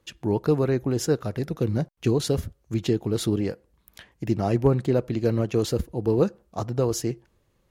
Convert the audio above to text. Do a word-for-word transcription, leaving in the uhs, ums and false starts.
බ්‍රෝකර්වරයෙකු ලෙස කටයුතු කරන ජෝසප් විජයකුලසූරිය. ඉතින් ආයුබෝවන් කියලා පිළිගන්නවා ජෝසප් ඔබව අද දවසේ